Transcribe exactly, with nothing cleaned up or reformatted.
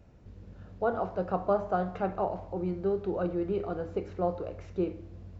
one of the couple's son climbed out of a window to a unit on the sixth floor to escape